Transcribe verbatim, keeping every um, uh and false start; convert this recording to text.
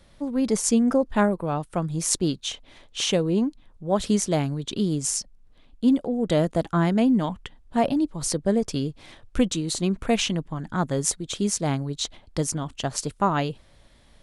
I'll read a single paragraph from his speech, showing what his language is, in order that I may not, by any possibility, produce an impression upon others which his language does not justify.